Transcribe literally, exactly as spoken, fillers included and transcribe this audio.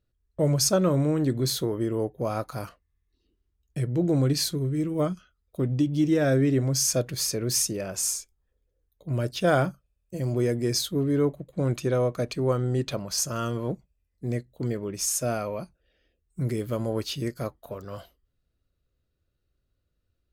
Omusana omungi gusuubirwa okwaka. Ebbugumu lisuubirwa ku ddigiri abiri mu ssatu Celsius. Ku makya embuyaga esuubirwa okukuntira wakati wa mita musanvu ne kkumi buli ssaawa ng'eva mu bukiikakkono.